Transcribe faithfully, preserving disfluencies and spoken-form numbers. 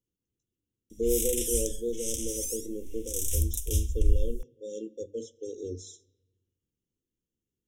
Those and crossbows are not admitted items in Finland, while pepper spray is.